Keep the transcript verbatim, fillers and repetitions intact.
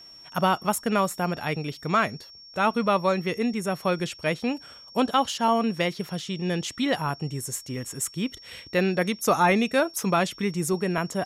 Aber was genau ist damit eigentlich gemeint? Darüber wollen wir in dieser Folge sprechen und auch schauen, welche verschiedenen Spielarten dieses Stils es gibt. Denn da gibt es so einige, zum Beispiel die sogenannte